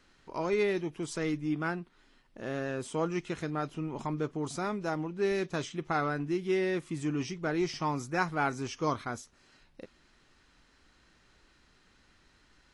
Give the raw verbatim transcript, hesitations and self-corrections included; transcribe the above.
آقای دکتر سعیدی، من سوالی رو که خدمتتون میخوام بپرسم در مورد تشکیل پرونده فیزیولوژیک برای شانزده ورزشکار هست.